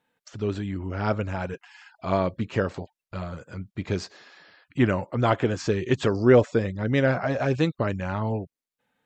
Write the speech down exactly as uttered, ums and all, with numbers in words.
for those of you who haven't had it, uh, be careful uh, because, you know, I'm not going to say it's a real thing. I mean, I, I think by now